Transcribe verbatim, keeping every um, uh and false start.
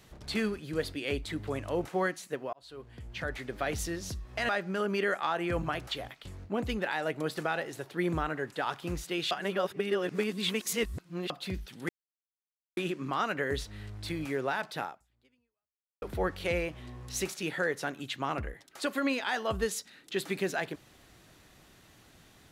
two U S B A two point oh ports that will also charge your devices, and a five millimeter audio mic jack. One thing that I like most about it is the three monitor docking station. Makes it up to three monitors to your laptop, giving you four K sixty hertz on each monitor. So for me, I love this just because I can